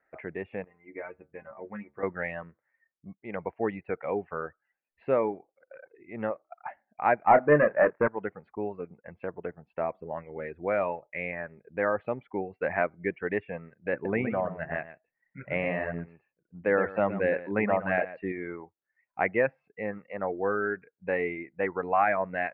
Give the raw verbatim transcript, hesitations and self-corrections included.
tradition, and you guys have been a winning program, you know, before you took over. So, you know, I've I've been at, at several different schools and, and several different stops along the way as well, and there are some schools that have good tradition that lean, lean on, on that, that. and there, there are some that, that lean on that to, I guess, in in a word, they they rely on that